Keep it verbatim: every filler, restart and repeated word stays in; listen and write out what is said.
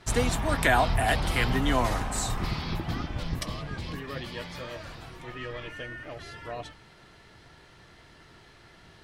Stage workout at Camden Yards. Are you ready yet to reveal anything else, Ross?